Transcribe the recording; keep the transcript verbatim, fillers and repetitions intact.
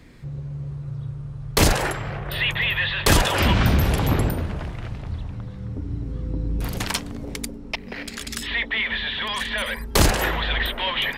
C P, this is Delta One. C P, this is Zulu seven. There was an explosion.